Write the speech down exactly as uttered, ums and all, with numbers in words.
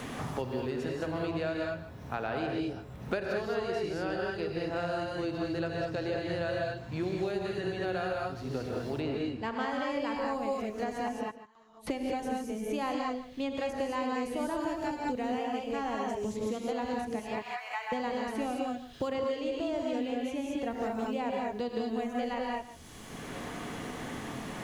por violencia intrafamiliar a la hija. Persona de diecinueve años que es dejada a disposición de la Fiscalía General y un juez determinará su situación jurídica. La madre de la joven fue trasladada centro asistencial, mientras que la agresora fue capturada y dejada a disposición de la Fiscalía de la Nación por el delito de violencia intrafamiliar, donde un juez de la